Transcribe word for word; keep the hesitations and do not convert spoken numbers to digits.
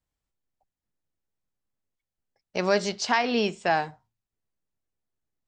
Eu vou de Tchailissa.